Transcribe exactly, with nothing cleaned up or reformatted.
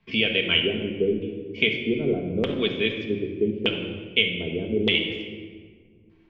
La policía de Miami-Dade gestiona la Northwest Street Station en Miami Lakes.